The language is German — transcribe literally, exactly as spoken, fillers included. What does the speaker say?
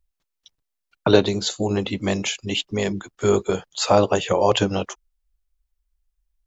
Allerdings wohnen die Menschen nicht mehr im Gebirge, zahlreiche Orte im Naturpark